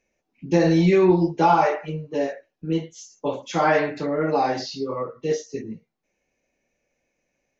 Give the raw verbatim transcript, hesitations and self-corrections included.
then you'll die in the midst of trying to realize your destiny.